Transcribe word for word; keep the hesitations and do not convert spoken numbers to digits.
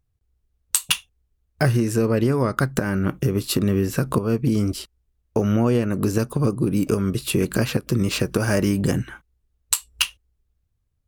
Ah'eizooba ry'owakataano ebicu nibiza kuba bingi, omwooya niguza kuba guri omu bicweka ashatu n'eishatu ahari igana.